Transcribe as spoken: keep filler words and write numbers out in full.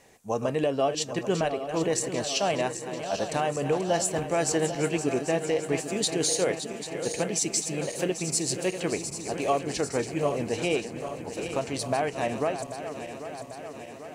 While Manila lodged diplomatic protests against China at a time when no less than President Rodrigo Duterte refused to assert the twenty sixteen Philippines' victory at the Arbitral Tribunal in The Hague over the country's maritime rights.